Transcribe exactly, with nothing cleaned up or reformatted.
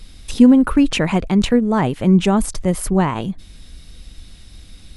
human creature had entered life in just this way.